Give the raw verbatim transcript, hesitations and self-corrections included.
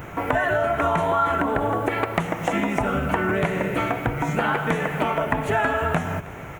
Let her go on home. She's underage. She's not fit for the future.